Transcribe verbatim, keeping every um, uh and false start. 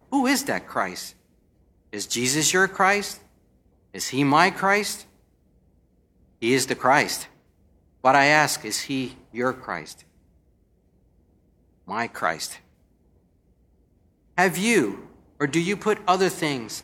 Who is that Christ? Is Jesus your Christ? Is he my Christ? He is the Christ. But I ask, is he your Christ? My Christ. Have you, or do you put other things